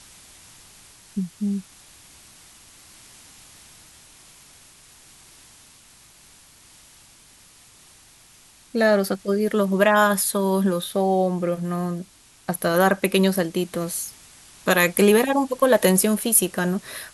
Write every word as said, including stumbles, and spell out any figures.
Ujú. Claro, sacudir los brazos, los hombros, ¿no? Hasta dar pequeños saltitos para que liberar un poco la tensión física, ¿no?